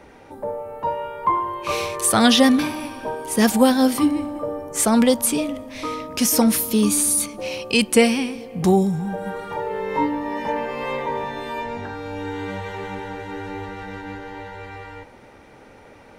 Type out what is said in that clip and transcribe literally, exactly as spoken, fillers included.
sans jamais avoir vu, semble-t-il, que son fils était beau.